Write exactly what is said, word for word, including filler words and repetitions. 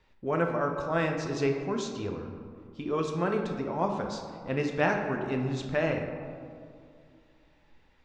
One of our clients is a horse dealer. He owes money to the office and is backward in his pay.